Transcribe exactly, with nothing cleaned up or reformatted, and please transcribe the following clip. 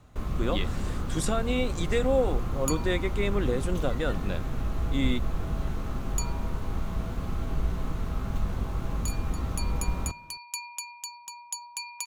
고요. 예. 두산이 이대로 롯데에게 게임을 내준다면 네. 이